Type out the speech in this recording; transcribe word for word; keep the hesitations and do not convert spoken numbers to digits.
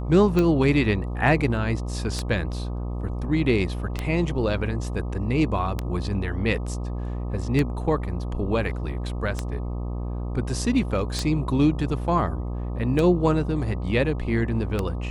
Millville waited in agonized suspense for three days for tangible evidence that the nabob was in their midst, as Nib Corkins poetically expressed it. But the city folk seemed glued to the farm, and no one of them had yet appeared in the village.